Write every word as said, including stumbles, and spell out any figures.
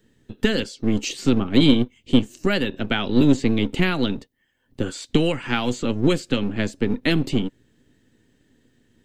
This reached Sima Yi. He fretted about losing a talent. The storehouse of wisdom has been emptied.